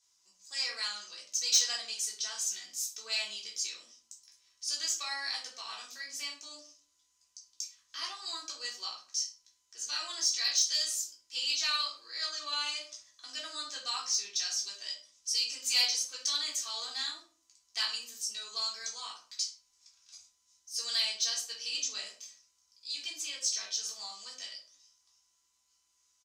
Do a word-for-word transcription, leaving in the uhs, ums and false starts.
play around with to make sure that it makes adjustments the way I need it to. So this bar at the bottom, for example, I don't want the width locked, because if I want to stretch this page out really wide, I'm going to want the box to adjust with it. So you can see I just clicked on it, it's hollow now. That means it's no longer locked. So when I adjust the page width, you can see it stretches along with it.